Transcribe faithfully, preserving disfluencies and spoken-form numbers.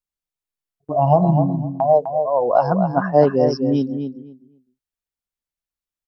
وأهم حاجة اه وأهم حاجة يا زميلي،